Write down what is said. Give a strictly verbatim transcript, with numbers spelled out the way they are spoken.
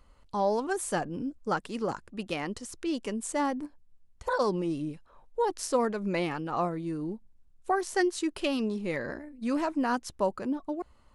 All of a sudden, Lucky Luck began to speak and said, "Tell me, what sort of man are you? For since you came here, you have not spoken a word."